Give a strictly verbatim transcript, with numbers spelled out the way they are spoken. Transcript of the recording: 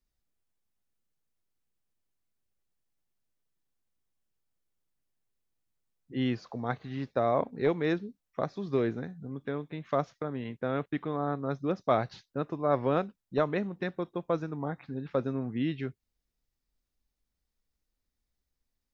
Isso, com marketing digital, eu mesmo faço os dois, né? Eu não tenho quem faça para mim. Então eu fico lá nas duas partes, tanto lavando e ao mesmo tempo eu estou fazendo marketing, né, fazendo um vídeo.